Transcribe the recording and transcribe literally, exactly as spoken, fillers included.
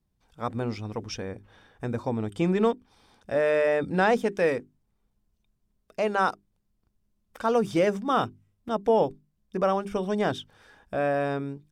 αγαπημένους ανθρώπους σε ενδεχόμενο κίνδυνο. Ε, να έχετε ένα καλό γεύμα, να πω, την παραμονή της πρωτοχρονιάς. Ε,